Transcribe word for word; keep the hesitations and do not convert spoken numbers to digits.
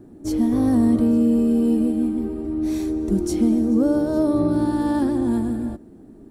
자리 또 채워